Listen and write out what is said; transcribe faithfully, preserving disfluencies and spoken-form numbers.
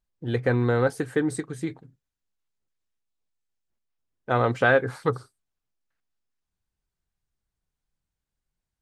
اللي كان ممثل فيلم سيكو سيكو. انا مش عارف.